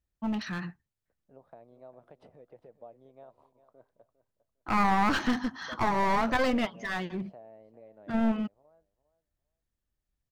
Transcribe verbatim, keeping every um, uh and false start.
รู้ไหมคะลูกค้างี่เง่าไม่ค่อยเจอเจอแต่บอสงี่เง่าอ๋ออ๋อก็เลยเหนื่อยใจใช่เหนื่อยหน่อยอืมเพราะว่า